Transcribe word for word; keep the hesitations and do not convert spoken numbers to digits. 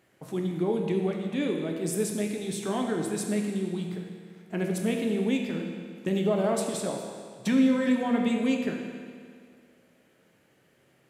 When you go and do what you do, like, is this making you stronger? Is this making you weaker? And if it's making you weaker, then you got to ask yourself, do you really want to be weaker?